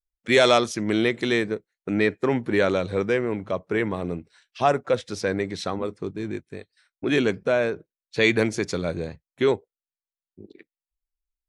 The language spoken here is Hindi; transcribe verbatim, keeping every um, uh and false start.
प्रियालाल से मिलने के लिए नेत्रों प्रियालाल, हृदय में उनका प्रेम आनंद, हर कष्ट सहने की सामर्थ्य दे देते हैं। मुझे लगता है सही ढंग से चला जाए। क्यों?